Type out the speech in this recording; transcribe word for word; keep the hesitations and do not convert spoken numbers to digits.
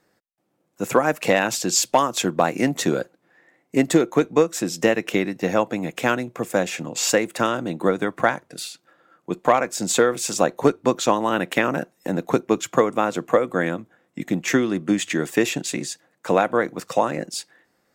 The Thrivecast is sponsored by Intuit. Intuit QuickBooks is dedicated to helping accounting professionals save time and grow their practice. With products and services like QuickBooks Online Accountant and the QuickBooks Pro Advisor program, you can truly boost your efficiencies, collaborate with clients,